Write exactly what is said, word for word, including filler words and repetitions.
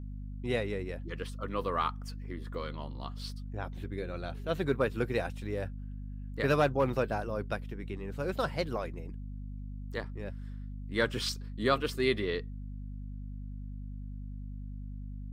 Yeah, yeah, yeah. Yeah, just another act who's going on last. It happens to be going on last. That's a good way to look at it, actually, yeah. Because yeah. I've had ones like that, like, back at the beginning. It's like, it's not headlining. Yeah. Yeah. You're just, you're just the idiot